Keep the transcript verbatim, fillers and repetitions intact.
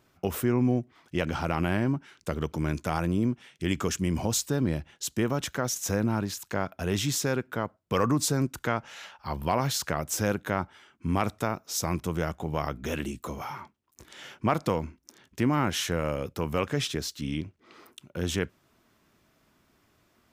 O filmu jak hraném, tak dokumentárním, jelikož mým hostem je zpěvačka, scénáristka, režisérka, producentka a valašská dcerka Marta Santoviáková-Gerlíková. Marto, ty máš to velké štěstí, že